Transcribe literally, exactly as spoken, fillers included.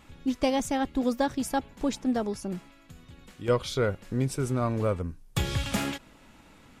Иртәгә сәгать тугызда хисап почтамда булсын. Яхшы, мин сезне аңладым.